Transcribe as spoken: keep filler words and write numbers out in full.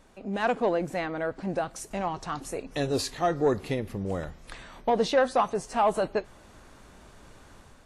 Medical examiner conducts an autopsy. And this cardboard came from where? Well, the sheriff's office tells us that